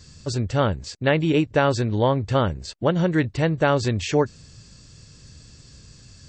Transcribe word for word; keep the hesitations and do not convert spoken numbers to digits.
thousand tons, ninety-eight thousand long tons, one hundred ten thousand short